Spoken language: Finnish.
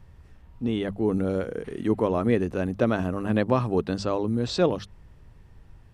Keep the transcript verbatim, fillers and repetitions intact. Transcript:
Niin, ja kun Jukolaa mietitään, niin tämähän on hänen vahvuutensa ollut myös selostaa.